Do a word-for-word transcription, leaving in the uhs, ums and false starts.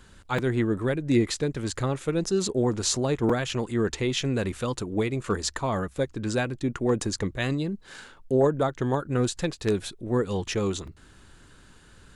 Either he regretted the extent of his confidences, or the slight irrational irritation that he felt at waiting for his car affected his attitude towards his companion, or Doctor Martineau's tentatives were ill-chosen.